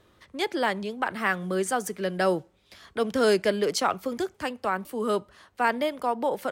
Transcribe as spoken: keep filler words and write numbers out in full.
nhất là những bạn hàng mới giao dịch lần đầu. Đồng thời cần lựa chọn phương thức thanh toán phù hợp và nên có bộ phận